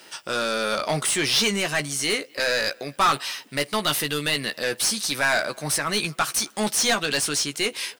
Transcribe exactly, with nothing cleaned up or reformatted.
euh, anxieux généralisé. Euh, on parle maintenant d'un phénomène euh, psy qui va concerner une partie entière de la société,